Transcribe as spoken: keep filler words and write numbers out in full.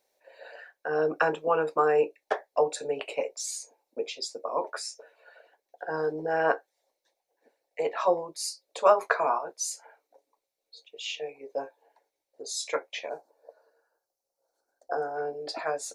um, and one of my Alter Me kits, which is the box, and uh, it holds twelve cards. Let's just show you the, the structure, and has